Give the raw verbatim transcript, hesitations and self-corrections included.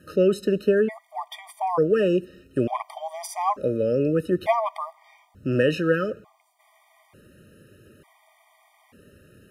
close to the carrier or too far away, you'll want to pull this out along with your caliper, measure out,